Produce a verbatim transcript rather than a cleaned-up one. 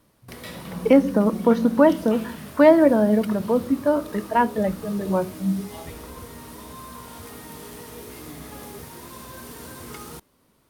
Esto, por supuesto, fue el verdadero propósito detrás de la acción de Watson.